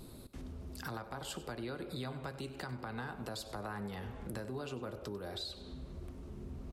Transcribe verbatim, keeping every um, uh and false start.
A la part superior hi ha un petit campanar d'espadanya, de dues obertures.